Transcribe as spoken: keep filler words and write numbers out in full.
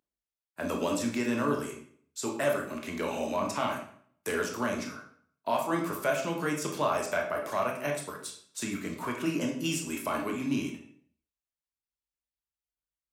And the ones who get in early, so everyone can go home on time. There's Grainger, offering professional-grade supplies backed by product experts so you can quickly and easily find what you need.